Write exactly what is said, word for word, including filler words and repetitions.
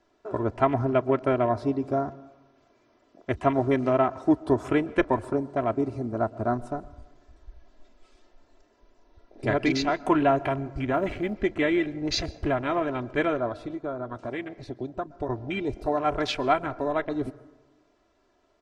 porque estamos en la puerta de la Basílica. Estamos viendo ahora justo frente por frente a la Virgen de la Esperanza. Fíjate, aquí... Isaac, con la cantidad de gente que hay en esa explanada delantera de la Basílica de la Macarena, que se cuentan por miles, toda la Resolana, toda la calle...